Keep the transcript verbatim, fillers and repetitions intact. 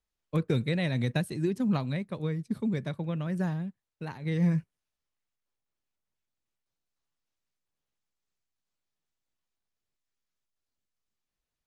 Ôi tưởng cái này là người ta sẽ giữ trong lòng ấy cậu ơi, chứ không người ta không có nói ra á. Lạ ghê ha.